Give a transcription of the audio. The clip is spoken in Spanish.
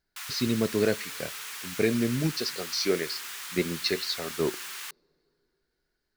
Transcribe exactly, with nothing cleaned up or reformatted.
Cinematográfica comprende muchas canciones de Michel Sardou.